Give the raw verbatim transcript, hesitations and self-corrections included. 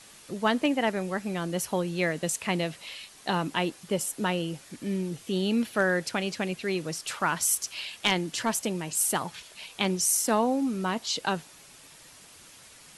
one thing that I've been working on this whole year, this kind of Um, I this my mm, theme for twenty twenty-three was trust and trusting myself. And so much of